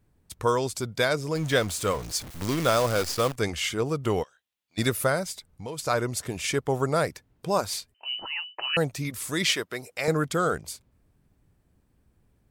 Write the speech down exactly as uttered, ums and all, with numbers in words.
Pearls to dazzling gemstones, Blue Nile has something she'll adore. Need it fast? Most items can ship overnight. Plus, guaranteed free shipping and returns.